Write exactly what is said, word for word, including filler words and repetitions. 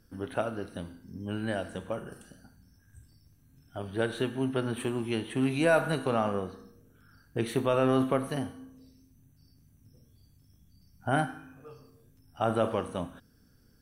बिठा देते हैं, मिलने आते हैं, पढ़ लेते हैं। अब जज से पूछ पढ़ना शुरू किया शुरू किया आपने कुरान रोज़ एक सिपारा रोज़ पढ़ते हैं? हाँ, आधा पढ़ता हूँ।